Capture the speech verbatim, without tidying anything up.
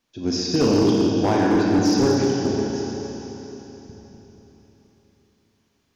It was filled with wires and circuit boards.